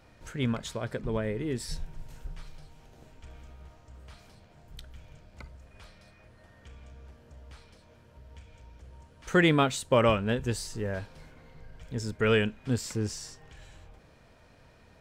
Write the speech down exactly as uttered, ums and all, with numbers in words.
pretty much like it the way it is. Pretty much spot on. This, yeah, this is brilliant. This is